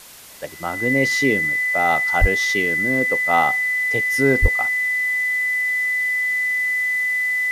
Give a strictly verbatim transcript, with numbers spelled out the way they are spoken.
たり、マグネシウムとかカルシウムとか鉄とか